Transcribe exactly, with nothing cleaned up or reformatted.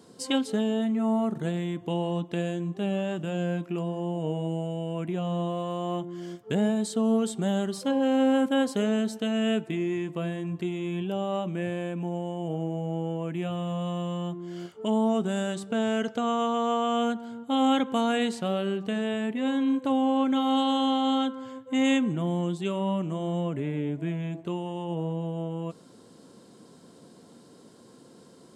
Si el Señor Rey potente de gloria, de sus mercedes esté viva en ti la memoria. Oh, despertad, arpa y salterio entonad, himnos de honor y victoria.